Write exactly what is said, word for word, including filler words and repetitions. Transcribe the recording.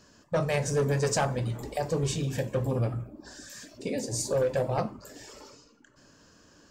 বা ম্যাক্স দেখবেন যে চার মিনিট, এত বেশি ইফেক্টও পড়বে না। ঠিক আছে, সো এটা বাদ।